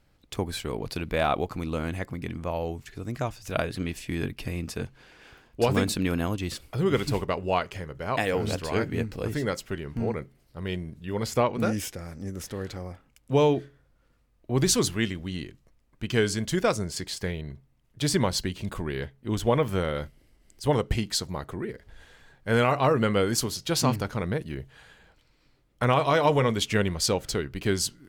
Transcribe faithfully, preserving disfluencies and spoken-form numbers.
talk us through it. What's it about? What can we learn? How can we get involved? Because I think after today, there's going to be a few that are keen to, to well, learn think, some new analogies. I think we've got to talk about why it came about hey, first, right? Too. Yeah, please. I think that's pretty important. Mm. I mean, you want to start with that? You start. You're the storyteller. Well, well, this was really weird because in two thousand sixteen, just in my speaking career, it was one of the it's one of the peaks of my career. And then I, I remember this was just after mm. I kind of met you. And I, I went on this journey myself too, because